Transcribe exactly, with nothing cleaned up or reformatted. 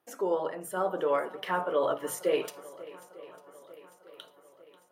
School in Salvador, the capital of the state.